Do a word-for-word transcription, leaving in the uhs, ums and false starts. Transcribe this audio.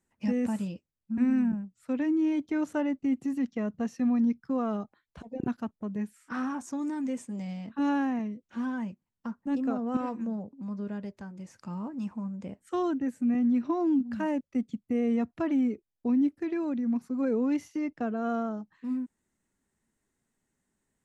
やっで、すぱり。ううん。ん、それに影響されて一時期私も肉は食べなかったです。ああ、そうなんですね。はい。はい。あ、なんか、今はうん、もう戻られたんですか、日本で？そうですね。日本帰うん。ってきて、やっぱりお肉料理もすごい美味しいから、うん。